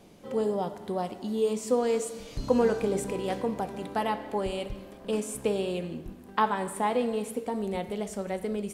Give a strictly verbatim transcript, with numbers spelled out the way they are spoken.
puedo actuar. Y eso es como lo que les quería compartir para poder este, avanzar en este caminar de las obras de medicina.